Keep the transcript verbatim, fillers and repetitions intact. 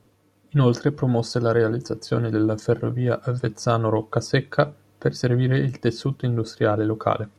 Inoltre promosse la realizzazione della ferrovia Avezzano-Roccasecca per servire il tessuto industriale locale.